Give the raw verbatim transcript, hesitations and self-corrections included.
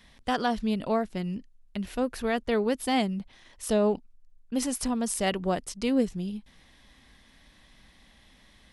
That left me an orphan, and folks were at their wits' end, so Missus Thomas said what to do with me.